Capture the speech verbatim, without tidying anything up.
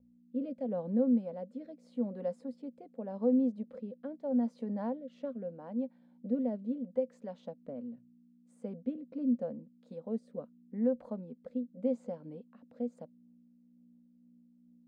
Il est alors nommé à la direction de la Société pour la remise du prix international Charlemagne de la ville d'Aix-la-Chapelle. C'est Bill Clinton qui reçoit le premier prix décerné après sa